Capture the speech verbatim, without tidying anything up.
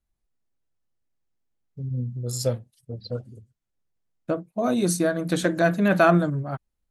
مم، بالظبط بالظبط. طب كويس، يعني انت شجعتني اتعلم